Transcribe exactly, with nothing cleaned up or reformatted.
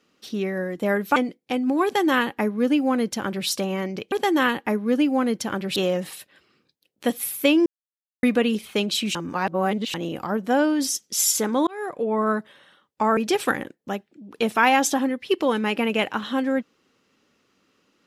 hear their advice. And, and more than that, I really wanted to understand, more than that, I really wanted to understand if the thing everybody thinks you should money, are those similar or are they different? Like if I asked one hundred people, am I going to get one hundred